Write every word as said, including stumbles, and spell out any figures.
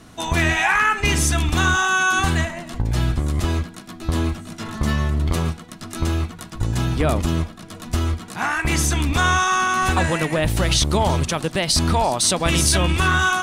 Yo, I need some money. I wanna wear fresh scones, drive the best car, so I need some.